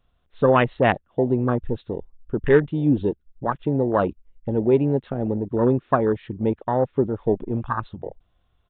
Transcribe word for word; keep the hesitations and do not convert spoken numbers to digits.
So I sat, holding my pistol, prepared to use it, watching the light, and awaiting the time when the glowing fire should make all further hope impossible.